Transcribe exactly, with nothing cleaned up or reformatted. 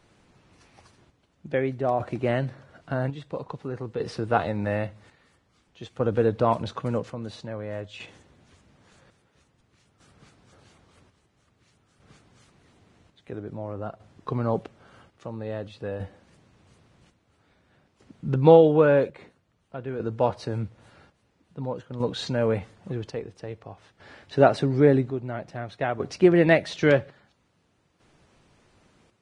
Very dark again, and just put a couple of little bits of that in there. Just put a bit of darkness coming up from the snowy edge. Just get a bit more of that coming up from the edge there. The more work I do at the bottom, the more it's going to look snowy as we take the tape off. So that's a really good nighttime sky. But to give it an extra